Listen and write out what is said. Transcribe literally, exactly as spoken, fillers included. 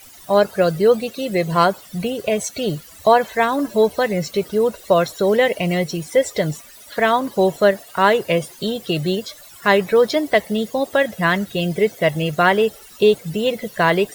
और प्रौद्योगिकी विभाग डी एस टी और Fraunhofer institute for solar energy systems Fraunhofer I S E के बीच हाइड्रोजन तकनीकों पर ध्यान केंद्रित करने वाले एक दीर्घकालिक